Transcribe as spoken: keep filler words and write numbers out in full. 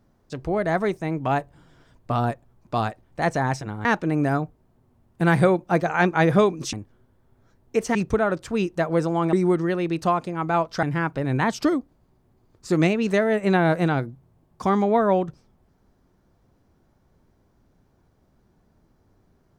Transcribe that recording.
support everything, but, but, but, that's asinine. Happening, though, and I hope, I, I, I hope, it's how he put out a tweet that was along, we would really be talking about trying to happen, and that's true. So maybe they're in a, in a karma world.